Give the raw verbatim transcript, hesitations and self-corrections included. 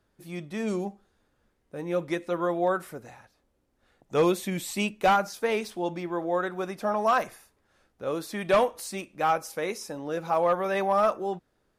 If you do, then you'll get the reward for that. Those who seek God's face will be rewarded with eternal life. Those who don't seek God's face and live however they want will